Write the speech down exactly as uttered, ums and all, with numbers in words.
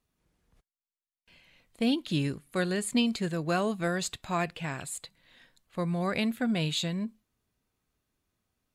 Thank you for listening to the Well-Versed podcast. For more information,